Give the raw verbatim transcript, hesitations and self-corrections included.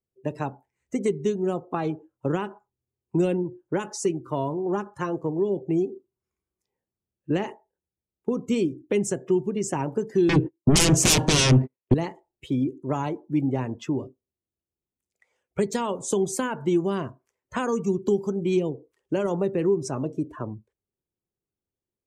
นะครับที่จะดึงเราไปรักเงินรักสิ่งของรักทางของโลกนี้และผู้ที่เป็นศัตรูผู้ที่สามก็คือมารซาตานและผีร้ายวิญญาณชั่วพระเจ้าทรงทราบดีว่าถ้าเราอยู่ตัวคนเดียวแล้วเราไม่ไปร่วมสามัคคีธรรม